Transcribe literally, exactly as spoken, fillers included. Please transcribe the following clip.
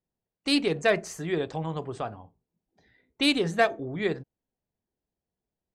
低点在十月的通通都不算哦，低点是在五月的。